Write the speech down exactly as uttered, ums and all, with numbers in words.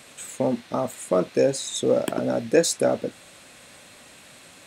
from our front desk, so on our desktop,